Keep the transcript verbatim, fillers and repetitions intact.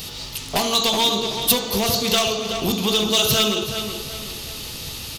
অন্যতম চক্ষু হসপিটাল উদ্বোধন করেছেন